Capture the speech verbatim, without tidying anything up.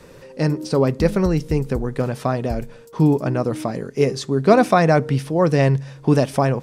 And so I definitely think that we're going to find out who another fighter is. We're going to find out before then who that final